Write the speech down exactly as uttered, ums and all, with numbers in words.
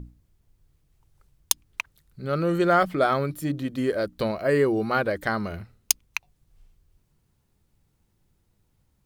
Nyɔnuvi la ƒle aŋutiɖiɖi etɔ̃ eye wòma ɖeka me.